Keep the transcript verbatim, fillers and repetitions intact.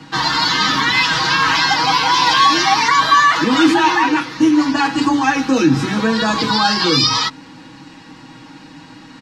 Yung isa, anak din ng dati kong idol. Sino ba yung dati kong idol?